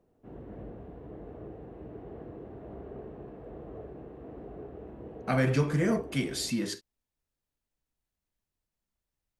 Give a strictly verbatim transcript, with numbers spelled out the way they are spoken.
A ver, yo creo que si es